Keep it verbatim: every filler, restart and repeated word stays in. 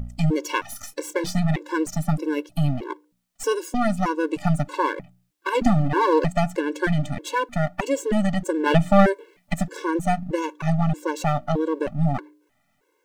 in the tasks, especially when it comes to something like email. So the floor is lava becomes a card. I don't know if that's going to turn into a chapter. I just know that it's a metaphor. It's a concept that I want to flesh out a little bit more.